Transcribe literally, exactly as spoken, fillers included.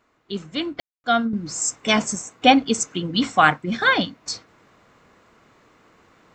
If winter comes, can spring be far behind?